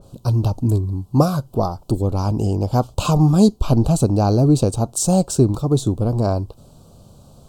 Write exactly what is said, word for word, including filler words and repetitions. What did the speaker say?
อันดับหนึ่งมากกว่าตัวร้านเองนะครับทำให้พันธสัญญาและวิสัยทัศน์แทรกซึมเข้าไปสู่พนักงาน